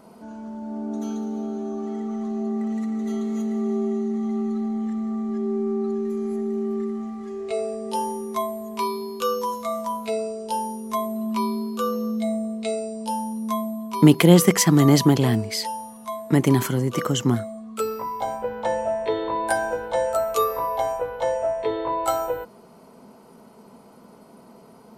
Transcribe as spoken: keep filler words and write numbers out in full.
Μικρές δεξαμενές μελάνης με την Αφροδίτη Κοσμά.